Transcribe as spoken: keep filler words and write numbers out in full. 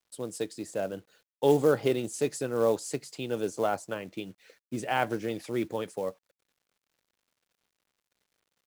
one sixty-seven. Over hitting six in a row, sixteen of his last nineteen. He's averaging three point four.